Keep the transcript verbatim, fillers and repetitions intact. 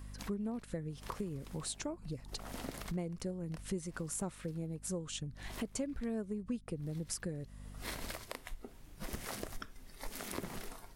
were not very clear or strong yet. Mental and physical suffering and exhaustion had temporarily weakened and obscured.